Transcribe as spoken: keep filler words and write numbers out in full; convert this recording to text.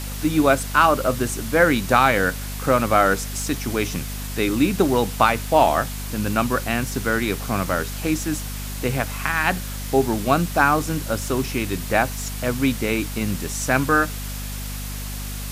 the U S out of this very dire coronavirus situation. They lead the world by far in the number and severity of coronavirus cases. They have had over one thousand associated deaths every day in December.